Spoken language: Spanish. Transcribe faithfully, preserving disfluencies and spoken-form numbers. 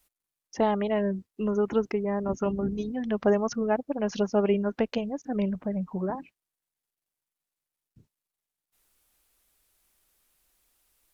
O sea, mira, nosotros que ya no somos niños no podemos jugar, pero nuestros sobrinos pequeños también lo pueden jugar.